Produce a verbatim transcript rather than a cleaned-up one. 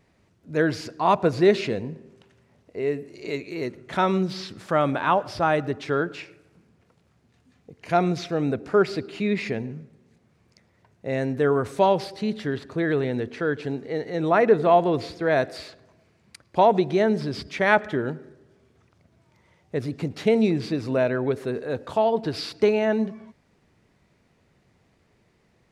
there's opposition. It, it, it comes from outside the church. It comes from the persecution. And there were false teachers clearly in the church. And in, in light of all those threats, Paul begins this chapter as he continues his letter with a, a call to stand